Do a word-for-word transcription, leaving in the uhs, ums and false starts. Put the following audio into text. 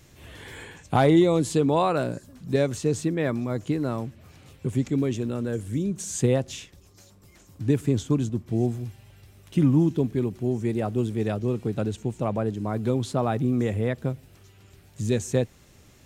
Aí onde você mora, deve ser assim mesmo, aqui não. Eu fico imaginando, é vinte e sete defensores do povo que lutam pelo povo, vereadores e vereadoras, coitado, esse povo trabalha demais, ganha um salarinho merreca, dezessete